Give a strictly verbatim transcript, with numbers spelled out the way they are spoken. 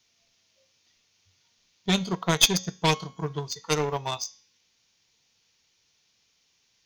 Pentru că aceste patru producții care au rămas